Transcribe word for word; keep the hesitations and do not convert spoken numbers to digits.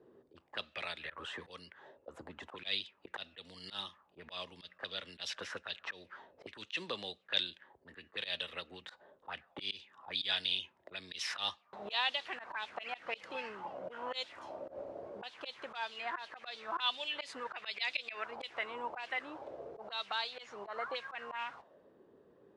ይከበራል ያሉ ሲሆን በዝግጅቱ ላይ የታደሙና የበዓሉ መከበር እንዳስደሰታቸው ሴቶችን በመወከል ንግግር ያደረጉት አዴ አያኔ ለሜሳ ያደ ከነካፈኛ ከይቲን ዱሬት በከት ባምኔ ሀከባኙ ሀሙልስ ኑ ከበጃከኛ ወርጀተኒ ኑ ካተኒ ኡጋ ባየ ሲንገለቴ ፈና